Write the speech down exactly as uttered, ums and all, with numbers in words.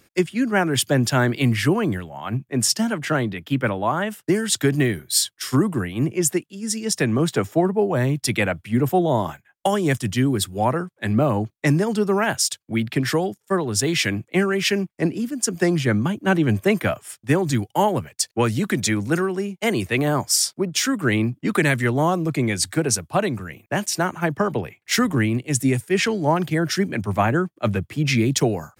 If you'd rather spend time enjoying your lawn instead of trying to keep it alive, there's good news. TruGreen is the easiest and most affordable way to get a beautiful lawn. All you have to do is water and mow, and they'll do the rest. Weed control, fertilization, aeration, and even some things you might not even think of. They'll do all of it, while you can do literally anything else. With TruGreen, you can have your lawn looking as good as a putting green. That's not hyperbole. TruGreen is the official lawn care treatment provider of the P G A Tour.